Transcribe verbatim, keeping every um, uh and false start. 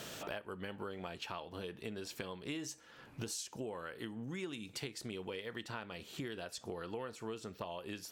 at remembering my childhood in this film is the score. It really takes me away every time I hear that score. Lawrence Rosenthal is